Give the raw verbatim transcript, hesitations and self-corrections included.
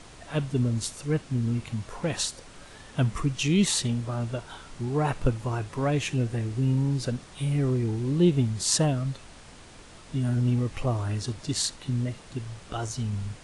abdomens threateningly compressed, and producing by the rapid vibration of their wings an aerial living sound, the only reply is a disconnected buzzing